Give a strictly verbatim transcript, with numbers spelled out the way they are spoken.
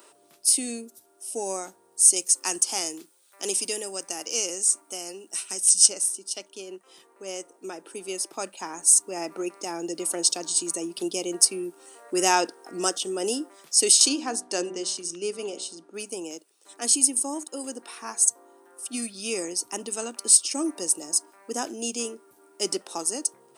two, four, six, and ten. And if you don't know what that is, then I suggest you check in with my previous podcasts where I break down the different strategies that you can get into without much money. So she has done this, she's living it, she's breathing it, and she's evolved over the past few years and developed a strong business without needing a deposit